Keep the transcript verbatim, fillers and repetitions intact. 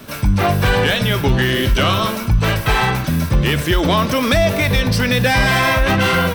then you boogie down. If you want to make it in Trinidad,